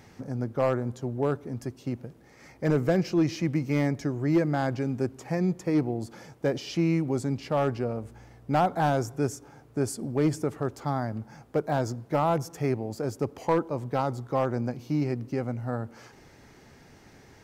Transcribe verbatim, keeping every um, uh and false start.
in the garden to work and to keep it. And eventually she began to reimagine the ten tables that she was in charge of, not as this, this waste of her time, but as God's tables, as the part of God's garden that He had given her.